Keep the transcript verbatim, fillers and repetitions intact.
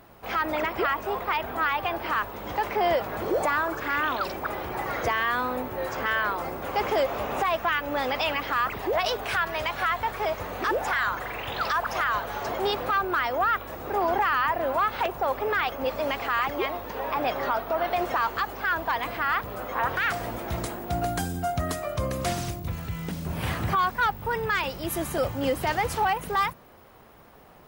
คำหนึ่งนะคะที่คล้ายๆกันค่ะก็คือ downtown downtown ก็คือใจกลางเมืองนั่นเองนะคะและอีกคำหนึ่งนะคะก็คือ uptown uptown มีความหมายว่าหรูหราหรือว่าไฮโซขึ้นมาอีกนิดนึงนะคะงั้นแอนเนตขอตัวไปเป็นสาว uptown ก่อนนะคะเอาละค่ะขอขอบคุณใหม่ Isuzu Mu เซเว่น Choice และ